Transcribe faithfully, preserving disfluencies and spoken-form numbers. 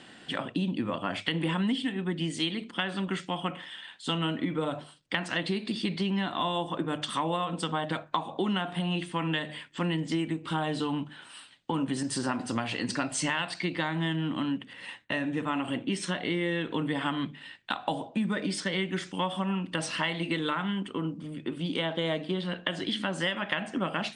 Ich auch ihn überrascht. Denn wir haben nicht nur über die Seligpreisung gesprochen, sondern über ganz alltägliche Dinge auch, über Trauer und so weiter, auch unabhängig von der, von den Seligpreisungen. Und wir sind zusammen zum Beispiel ins Konzert gegangen und äh, wir waren auch in Israel und wir haben auch über Israel gesprochen, das heilige Land und wie, wie er reagiert hat. Also ich war selber ganz überrascht,